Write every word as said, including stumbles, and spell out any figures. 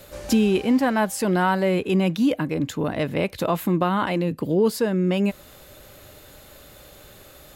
Die Internationale Energieagentur erwägt offenbar eine große Menge